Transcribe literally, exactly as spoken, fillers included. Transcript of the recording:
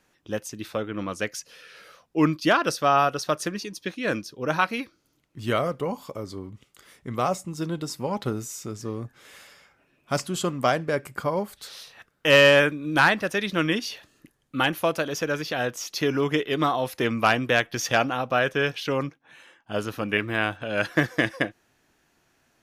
Letzte, die Folge Nummer sechs. Und ja, das war, das war ziemlich inspirierend, oder Harry? Ja, doch, also im wahrsten Sinne des Wortes. Also, hast du schon einen Weinberg gekauft? Äh, nein, tatsächlich noch nicht. Mein Vorteil ist ja, dass ich als Theologe immer auf dem Weinberg des Herrn arbeite schon. Also von dem her... Äh